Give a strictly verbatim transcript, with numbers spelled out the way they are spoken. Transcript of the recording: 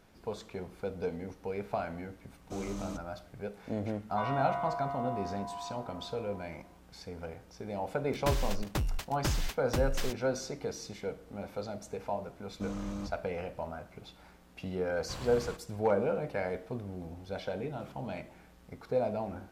c'est pas ce que vous faites de mieux. Vous pourriez faire mieux, puis vous pourriez prendre la masse plus vite. Mm-hmm. En général, je pense que quand on a des intuitions comme ça, là, ben, c'est vrai. T'sais, on fait des choses qu'on dit, ouais, si je faisais, je sais que si je me faisais un petit effort de plus, là, mm-hmm. ça paierait pas mal plus. Puis euh, si vous avez cette petite voix-là là, qui n'arrête pas de vous, vous achaler, dans le fond, ben, écoutez-la donc.